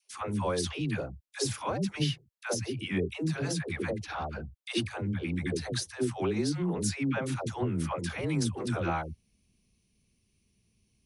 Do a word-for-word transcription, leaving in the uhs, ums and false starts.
Von Voice Reader. Es freut mich, dass ich Ihr Interesse geweckt habe. Ich kann beliebige Texte vorlesen und Sie beim Vertonen von Trainingsunterlagen